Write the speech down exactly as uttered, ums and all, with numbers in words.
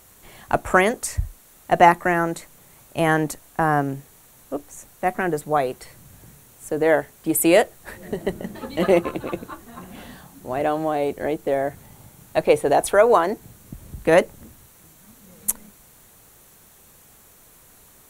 a print, a background, and um, oops, background is white. So there, do you see it? White on white right there. Okay, so that's row one. Good.